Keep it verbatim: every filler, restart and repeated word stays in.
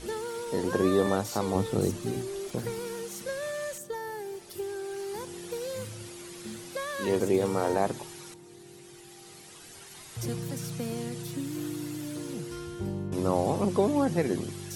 el río más famoso de Egipto y el río más largo. No, ¿cómo va a ser el